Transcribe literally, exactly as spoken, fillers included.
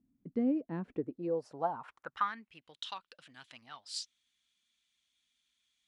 The day after the eels left, the pond people talked of nothing else.